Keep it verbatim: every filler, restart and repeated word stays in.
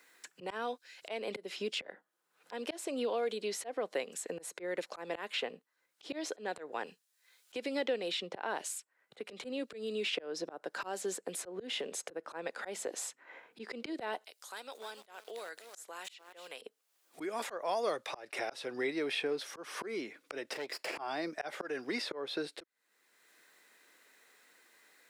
now and into the future. I'm guessing you already do several things in the spirit of climate action. Here's another one: giving a donation to us to continue bringing you shows about the causes and solutions to the climate crisis. You can do that at climate one dot org slash donate. We offer all our podcasts and radio shows for free, but it takes time, effort, and resources to